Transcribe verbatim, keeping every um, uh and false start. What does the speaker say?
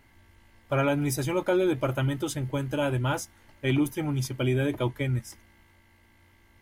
Para la administración local del departamento se encuentra, además, la Ilustre Municipalidad de Cauquenes.